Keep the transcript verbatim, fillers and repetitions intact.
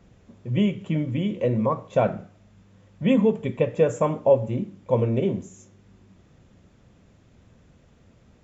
V. Kim Wee and Mark Chan. We hope to capture some of the common names.